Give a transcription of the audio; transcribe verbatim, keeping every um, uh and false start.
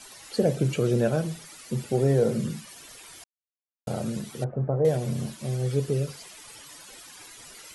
Tu sais, la culture générale, on pourrait euh, euh, la comparer à un, à un G P S.